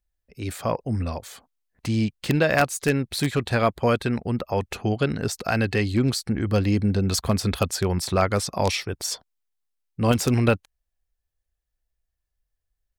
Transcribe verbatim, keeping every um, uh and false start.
Eva Umlauf. Die Kinderärztin, Psychotherapeutin und Autorin ist eine der jüngsten Überlebenden des Konzentrationslagers Auschwitz. neunzehnhundert